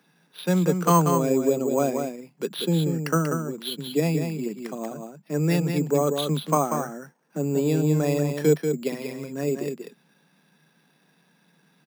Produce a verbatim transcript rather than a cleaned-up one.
Simba Kongway went away, but soon returned with some game he had caught, and then he brought some fire, and the young man cooked the game and ate it.